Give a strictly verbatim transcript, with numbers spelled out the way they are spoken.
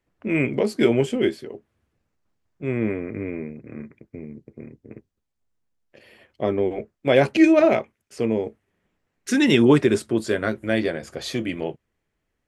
うん、バスケ面白いですよ。うん、うん、うん、うん、うん。あの、まあ、野球は、その、常に動いてるスポーツじゃな、ないじゃないですか、守備も。